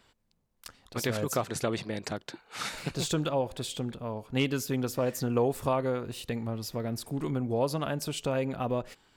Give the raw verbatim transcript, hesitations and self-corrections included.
Und der Flughafen ist, glaube ich, mehr intakt. Das stimmt auch, das stimmt auch. Nee, deswegen, das war jetzt eine Low-Frage. Ich denke mal, das war ganz gut, um in Warzone einzusteigen. Aber